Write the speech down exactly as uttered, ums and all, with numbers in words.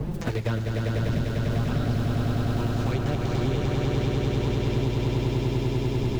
Foi daqui.